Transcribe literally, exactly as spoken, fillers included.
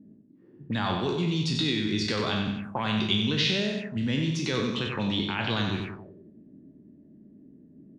Now, what you need to do is go and find English here. You may need to go and click on the Add Language.